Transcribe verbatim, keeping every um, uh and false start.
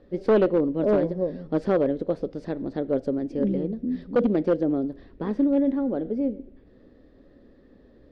चलेको हुनुपर्छ छ भनेपछि कस्तो त छाड मछाड गर्छ मान्छेहरूले होइन कति मान्छेहरू जम्मा हुन्छ भाषण गर्ने ठाउँ भनेपछि